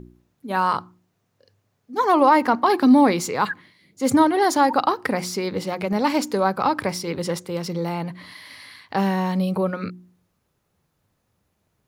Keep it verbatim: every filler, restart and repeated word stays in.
Ja ne on ollut aika, aikamoisia. Siis ne on yleensä aika aggressiivisia, että ne lähestyy aika aggressiivisesti ja silleen ää, niin kuin,